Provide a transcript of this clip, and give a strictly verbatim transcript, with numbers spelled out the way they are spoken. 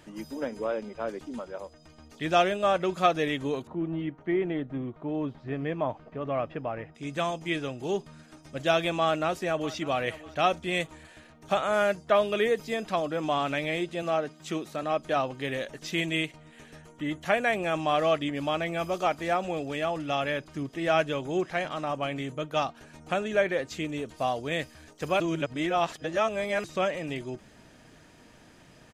ရေကူးနိုင်သွားတဲ့အနေအထားတွေရှိမှာဗျဟုတ်ဒေသရင်းကဒုက္ခသည်တွေကိုအကူအညီပေးနေသူကိုဇင်မင်းမောင်ပြောသွားတာဖြစ်ပါတယ်ဒီအကြောင်းအပြည့်စုံကိုမကြာခင်မှာနားဆင်ရဖို့ရှိပါတယ်ဒါအပြင်ဖအံတောင်ကလေးအကျဉ်းထောင်တွင်းမှာနိုင်ငံရေးကျင်းသားတို့ဆန္ဒပြခဲ့တဲ့အခြေအနေဒီထိုင်းနိုင်ငံမှာတော့ဒီမြန်မာနိုင်ငံဘက်ကတရားမဝင်ဝင်ရောက်လာတဲ့သူတရာကျော်ကိုထိုင်းအာဏာပိုင်တွေဘက်ကဖမ်းဆီးလိုက်တဲ့အခြေအနေအပါအဝင်ဂျပန်လူမေးလာတရားငန်းငန်းစွမ်းအင်တွေကို